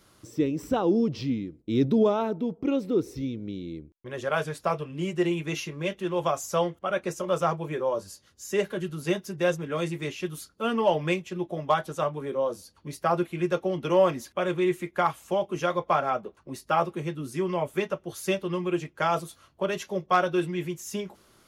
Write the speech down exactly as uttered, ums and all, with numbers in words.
Sem saúde, Eduardo Prosdocimi. Minas Gerais é o estado líder em investimento e inovação para a questão das arboviroses. Cerca de duzentos e dez milhões investidos anualmente no combate às arboviroses. Um estado que lida com drones para verificar focos de água parada. Um estado que reduziu noventa por cento o número de casos quando a gente compara dois mil e vinte e cinco.